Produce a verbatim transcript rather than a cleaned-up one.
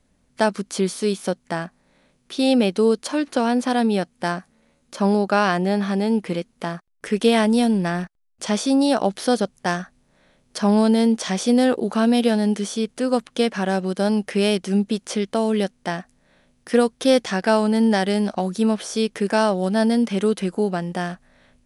붙일 수 있었다. 피임에도 철저한 사람이었다. 정호가 아는 한은 그랬다. 그게 아니었나. 자신이 없어졌다. 정호는 자신을 오가매려는 듯이 뜨겁게 바라보던 그의 눈빛을 떠올렸다. 그렇게 다가오는 날은 어김없이 그가 원하는 대로 되고 만다.